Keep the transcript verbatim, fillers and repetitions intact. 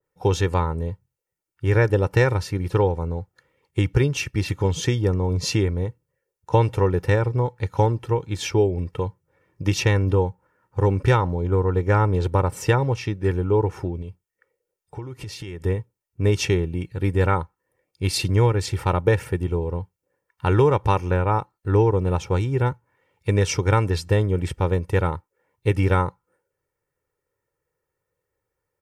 cose vane. I re della terra si ritrovano e i principi si consigliano insieme contro l'Eterno e contro il suo unto, dicendo: rompiamo i loro legami e sbarazziamoci delle loro funi. Colui che siede nei cieli riderà, il Signore si farà beffe di loro. Allora parlerà loro nella sua ira e nel suo grande sdegno li spaventerà e dirà: